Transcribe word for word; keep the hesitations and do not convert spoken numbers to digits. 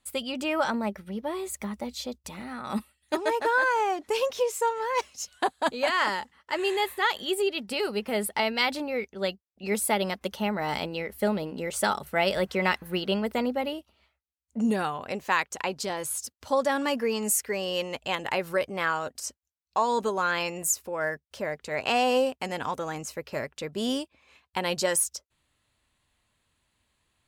that you do, I'm like, Reba has got that shit down. Oh my God, thank you so much. Yeah. I mean, that's not easy to do because I imagine you're like, you're setting up the camera and you're filming yourself, right? Like you're not reading with anybody? No. In fact, I just pull down my green screen and I've written out all the lines for character A and then all the lines for character B. And I just